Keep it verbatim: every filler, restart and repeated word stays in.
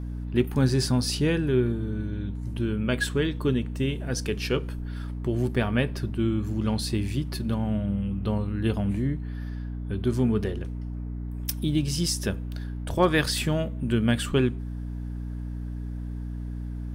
les points essentiels de Maxwell connectés à SketchUp pour vous permettre de vous lancer vite dans, dans les rendus de vos modèles. Il existe trois versions de Maxwell